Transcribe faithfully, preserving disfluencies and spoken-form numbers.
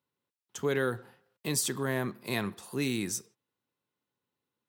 Twitter, Instagram, and please